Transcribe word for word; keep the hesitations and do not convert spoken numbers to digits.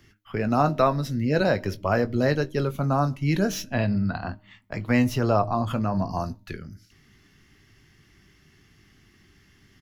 Goeienaand dames en here, ek is baie bly dat julle vanaand hier is en uh, ek wens julle 'n aangename aand toe.